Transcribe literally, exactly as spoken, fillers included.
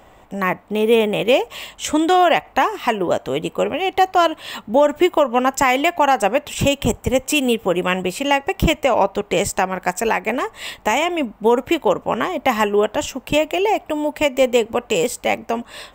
না নেড়ে নেড়ে সুন্দর একটা হালুয়া তৈরি করবেন। এটা তো আর বরফি করব না, চাইলে করা যাবে, তো সেই ক্ষেত্রে চিনির পরিমাণ বেশি লাগবে, খেতে অত টেস্ট আমার কাছে লাগে না, তাই আমি বরফি করব না। এটা হালুয়াটা শুকিয়ে গেলে একটু মুখে দিয়ে দেখব টেস্ট একদম